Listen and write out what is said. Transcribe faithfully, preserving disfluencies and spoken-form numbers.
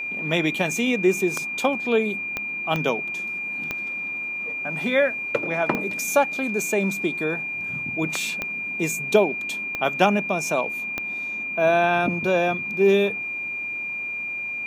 Maybe you can see this is totally undoped. And here we have exactly the same speaker, which is doped. I've done it myself. And um, the